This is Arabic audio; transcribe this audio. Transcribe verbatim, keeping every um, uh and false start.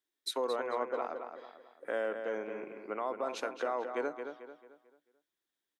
صوره يعني وهو بيلعب. آه، بن- بنقعد بقى نشجعه وكده.